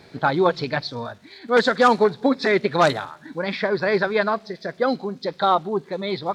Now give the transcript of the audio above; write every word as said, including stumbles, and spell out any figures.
Tā jocīgi esot. Nu, es saku, Jankuns, pucēji tik vaļā. Un es šai uzreiz ar vienu acis saku, Jankuns, kā būt, ka mēs